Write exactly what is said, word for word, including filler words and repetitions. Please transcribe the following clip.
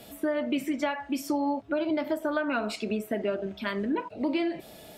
Bir sıcak, bir soğuk, böyle bir nefes alamıyormuş gibi hissediyordum kendimi. Bugün